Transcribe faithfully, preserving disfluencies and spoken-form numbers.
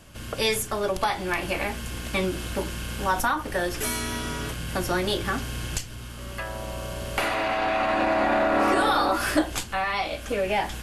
is a little button right here, and lots off it goes. That's really neat, huh? Cool! Alright, here we go.